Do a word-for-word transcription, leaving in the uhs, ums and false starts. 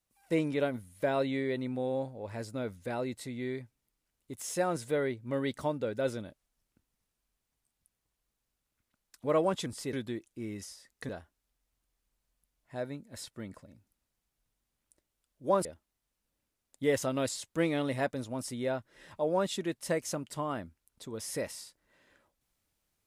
thing you don't value anymore or has no value to you. It sounds very Marie Kondo, doesn't it? What I want you to do is consider having a spring clean. Once a year. Yes, I know spring only happens once a year. I want you to take some time to assess